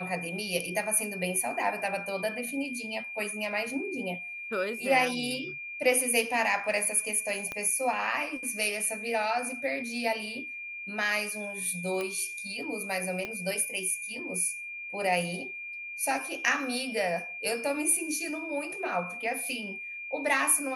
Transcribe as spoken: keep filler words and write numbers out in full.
academia e tava sendo bem saudável, tava toda definidinha, coisinha mais lindinha. Pois e é. aí, precisei parar por essas questões pessoais, veio essa virose e perdi ali mais uns dois quilos, mais ou menos, dois, três quilos por aí. Só que, amiga, eu tô me sentindo muito mal, porque assim, o braço não